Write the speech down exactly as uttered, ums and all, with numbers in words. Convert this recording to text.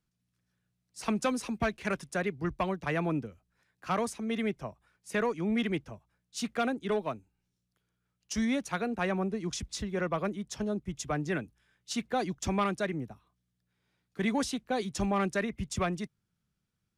삼 점 삼팔 캐럿짜리 물방울 다이아몬드, 가로 삼 밀리미터, 세로 육 밀리미터, 시가는 일억 원. 주위에 작은 다이아몬드 육십칠 개를 박은 이 천연 비치 반지는 시가 육천만 원짜리입니다. 그리고 시가 이천만 원짜리 비치 반지